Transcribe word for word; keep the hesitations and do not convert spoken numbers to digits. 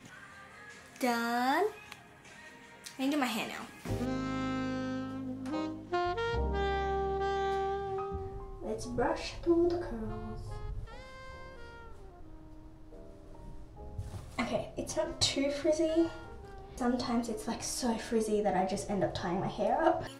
Done. I can do my hair now. Let's brush through the curls. Okay, it's not too frizzy. Sometimes it's like so frizzy that I just end up tying my hair up.